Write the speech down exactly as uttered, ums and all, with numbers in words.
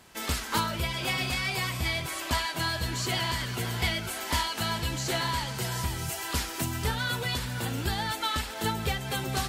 Oh yeah, yeah, yeah, yeah, it's evolution, it's evolution. Darwin and Lamarck, don't get them